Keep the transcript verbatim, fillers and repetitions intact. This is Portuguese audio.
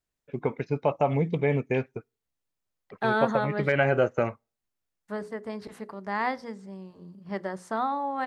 Porque eu preciso passar muito bem no texto. Eu preciso passar Aham, muito mas bem na redação. você tem dificuldades em redação